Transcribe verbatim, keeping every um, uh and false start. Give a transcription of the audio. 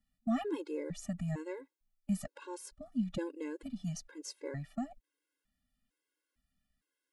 Why, my dear, said the other, is it possible you don't know that he is Prince Fairyfoot?